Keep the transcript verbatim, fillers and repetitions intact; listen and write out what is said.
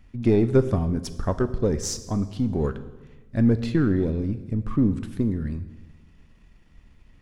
He gave the thumb its proper place on the keyboard and materially improved fingering.